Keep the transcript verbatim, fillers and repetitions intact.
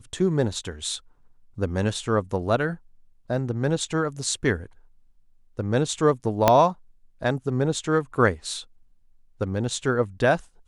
of two ministers, the minister of the letter and the minister of the Spirit, the minister of the law and the minister of grace, the minister of death